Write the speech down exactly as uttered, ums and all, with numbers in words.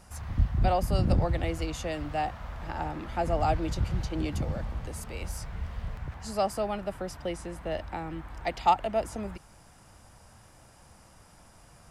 but also the organization that um, has allowed me to continue to work with this space. This is also one of the first places that um, I taught about some of the